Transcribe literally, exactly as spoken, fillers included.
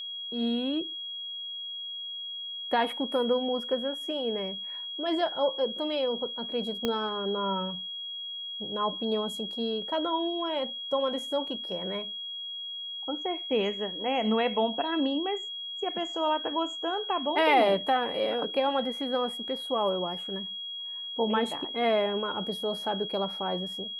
e tá escutando músicas assim, né? Mas eu, eu- eu também eu acredito na, na, na opinião assim que cada um é, toma a decisão que quer, né? Com certeza, né? Não é bom para mim, mas se a pessoa lá tá gostando, tá bom É, também. tá, é, que é uma decisão assim pessoal, eu acho, né? Por mais que Verdade. é, uma, a pessoa sabe o que ela faz, assim.